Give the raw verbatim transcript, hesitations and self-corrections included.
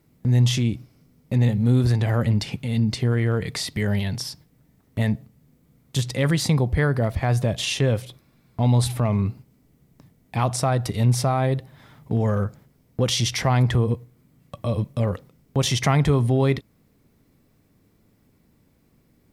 And then she, and then it moves into her in- interior experience. And just every single paragraph has that shift almost from outside to inside, or what she's trying to, uh, or what she's trying to avoid.